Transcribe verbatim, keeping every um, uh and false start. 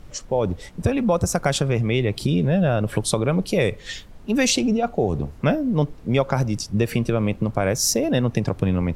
Pode. Então ele bota essa caixa vermelha aqui, né, no fluxograma, que é investigue de acordo, né? Não, miocardite definitivamente não parece ser, né? Não tem troponina